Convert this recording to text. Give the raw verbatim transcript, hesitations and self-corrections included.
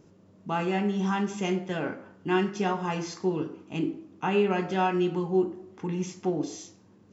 Bayanihan Centre, Nan Chiau High School and Ayer Rajah Neighbourhood Police Post